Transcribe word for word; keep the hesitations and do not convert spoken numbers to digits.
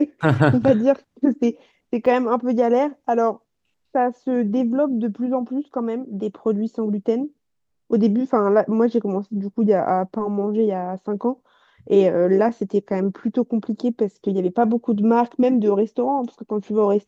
On va dire que c'est c'est quand même un peu galère. Alors, ça se développe de plus en plus quand même, des produits sans gluten. Au début, enfin, là, moi, j'ai commencé du coup il y a- à pas en manger il y a cinq ans. Et euh, là, c'était quand même plutôt compliqué parce qu'il n'y avait pas beaucoup de marques, même de restaurants. Parce que quand tu vas au restaurant,